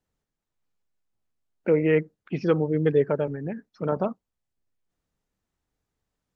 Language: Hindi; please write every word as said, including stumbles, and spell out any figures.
तो ये किसी तो मूवी में देखा था, मैंने सुना था।